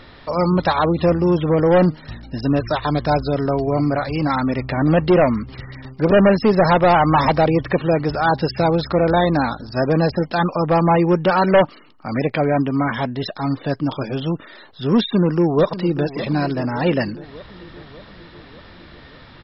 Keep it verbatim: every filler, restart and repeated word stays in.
متعاويتلو زبلون زمص عمتات زلوهم رأينا أمريكان مديرهم قبل ملسي ذهب مع حضر يتكفل جزءات الساوث كارولاينا زبنا سلطان أوباما يودع له أمريكا وياند ما حدش أنفت نخحزو زوسن له وقتي بس إحنا لنا عيلن